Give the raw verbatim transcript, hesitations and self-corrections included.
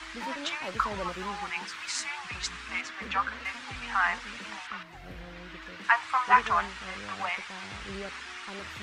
Basically, tadi saya udah menerima. We soon reached the place where Jock left me behind. And from that on, the wind